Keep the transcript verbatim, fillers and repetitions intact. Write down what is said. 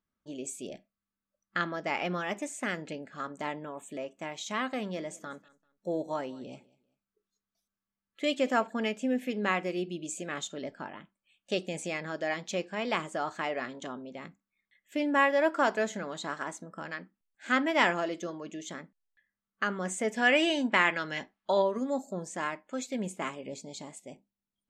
انگلیسیه. اما در امارت سندرینگهام در نورفلک در شرق انگلستان قوقاییه. توی کتابخونه تیم فیلمبرداری بی بی سی مشغول کارن. تکنسین ها دارن چک های لحظه آخری رو انجام میدن. فیلمبردارا کادراشون رو مشخص میکنن. همه در حال جنب و جوشن. اما ستاره این برنامه آروم و خونسرد پشت میز تحریرش نشسته.